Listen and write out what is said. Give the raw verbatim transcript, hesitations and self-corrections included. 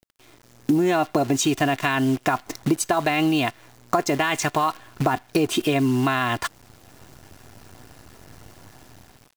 เมื่อเปิดบัญชีธนาคารกับ Digital Bank เนี่ยก็จะได้เฉพาะบัตร เอ ที เอ็ม มา